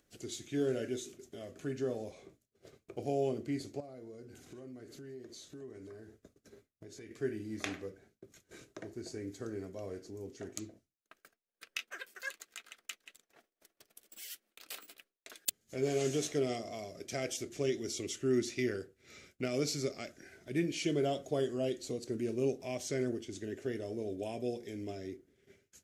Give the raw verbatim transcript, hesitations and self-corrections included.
To secure it, I just uh, pre-drill a hole in a piece of plywood, run my three eighths screw in there. I say pretty easy, but with this thing turning about, it's a little tricky. And then I'm just going to uh, attach the plate with some screws here. Now this is, a, I, I didn't shim it out quite right, so it's going to be a little off-center, which is going to create a little wobble in my